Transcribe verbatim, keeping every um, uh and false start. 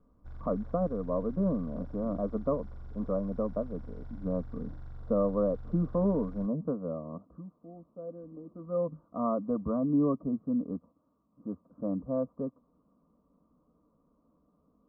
hard cider while we're doing this, yeah. as adults, enjoying adult beverages. Exactly. So we're at Two Fools in Naperville. Two Fools Cider in Naperville. Uh, their brand new location is just fantastic.